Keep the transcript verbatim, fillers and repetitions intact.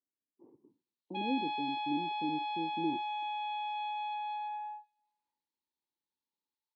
An older gentleman tends to his neck.